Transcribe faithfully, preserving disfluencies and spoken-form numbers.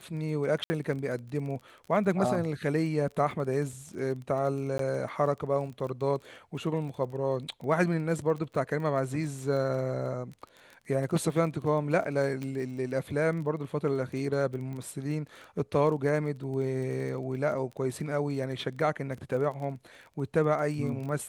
حفني والاكشن اللي كان بيقدمه، وعندك مثلا اه الخليه بتاع احمد عز، آه، بتاع الحركه بقى ومطاردات وشغل المخابرات. واحد من الناس برضو بتاع كريم عبد العزيز، آه، يعني قصة فيها انتقام. لا لا ال- ال- الأفلام برضو الفترة الأخيرة بالممثلين اتطوروا جامد و... ولا وكويسين قوي، يعني يشجعك إنك تتابعهم وتتابع أي مم. ممثل